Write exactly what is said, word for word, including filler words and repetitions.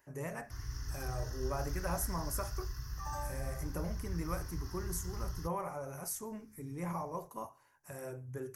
هديها لك. آه وبعد كده هسمع نصيحتك. آه انت ممكن دلوقتي بكل سهولة تدور على الاسهم اللي ليها علاقة آه بالتداول